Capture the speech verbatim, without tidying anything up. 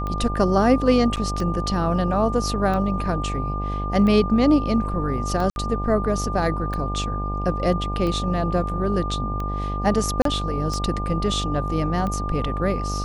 He took a lively interest in the town and all the surrounding country, and made many inquiries as to the progress of agriculture, of education, and of religion, and especially as to the condition of the emancipated race.